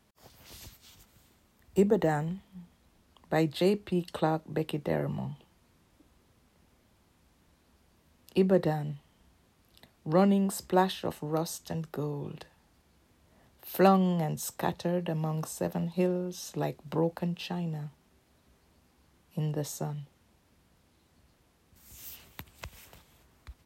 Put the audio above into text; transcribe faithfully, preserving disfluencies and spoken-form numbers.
Ibadan by J P Clark Becky-Dermo. Ibadan, running splash of rust and gold, flung and scattered among seven hills like broken china in the sun.